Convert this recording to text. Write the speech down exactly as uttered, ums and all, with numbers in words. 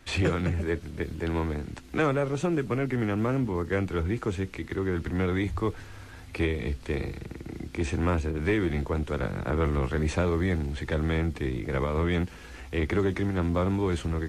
de, de, del momento. No, la razón de poner Criminal Mambo acá entre los discos es que creo que el primer disco que este que es el más débil en cuanto a la, haberlo realizado bien musicalmente y grabado bien, eh, creo que el Criminal Mambo es uno que